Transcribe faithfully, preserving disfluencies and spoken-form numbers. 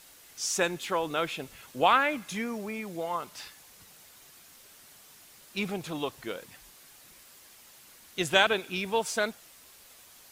central notion. Why do we want even to look good? Is that an evil cent-